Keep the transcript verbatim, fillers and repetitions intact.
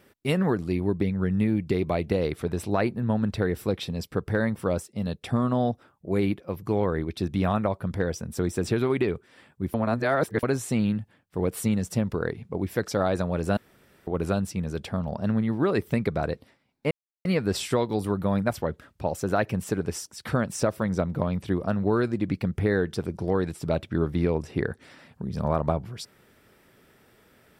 Inwardly, we're being renewed day by day, for this light and momentary affliction is preparing for us an eternal weight of glory, which is beyond all comparison. So he says, here's what we do. We focus on what is seen, for what's seen is temporary, but we fix our eyes on what is, un- what is unseen is eternal. And when you really think about it, any of the struggles we're going, that's why Paul says, I consider the current sufferings I'm going through unworthy to be compared to the glory that's about to be revealed here. We're using a lot of Bible verses.